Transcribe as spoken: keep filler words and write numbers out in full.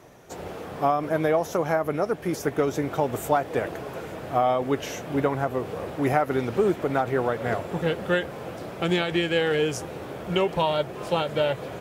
Um, and they also have another piece that goes in called the flat deck, uh, which we don't have a, we have it in the booth, but not here right now. Okay, great. And the idea there is no pod, flat deck.